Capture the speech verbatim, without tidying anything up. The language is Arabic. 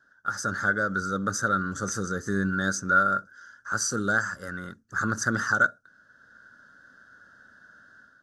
احسن حاجه بالذات مثلا مسلسل زي سيد الناس ده، حاسس اللي يعني محمد سامي حرق.